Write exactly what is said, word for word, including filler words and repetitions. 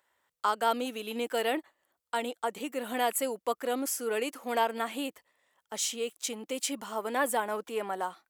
आगामी विलीनीकरण आणि अधिग्रहणाचे उपक्रम सुरळीत होणार नाहीत अशी एक चिंतेची भावना जाणवतेय मला.